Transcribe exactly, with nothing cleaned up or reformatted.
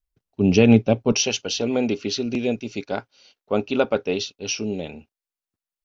congènita pot ser especialment difícil d'identificar quan qui la pateix és un nen.